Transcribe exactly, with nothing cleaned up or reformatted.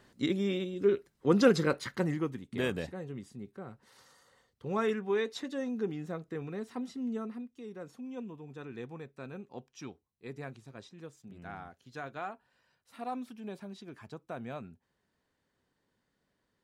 얘기를 원전을 제가 잠깐 읽어드릴게요. 네네. 시간이 좀 있으니까. 동아일보의 최저임금 인상 때문에 삼십 년 함께 일한 숙련 노동자를 내보냈다는 업주에 대한 기사가 실렸습니다. 음. 기자가 사람 수준의 상식을 가졌다면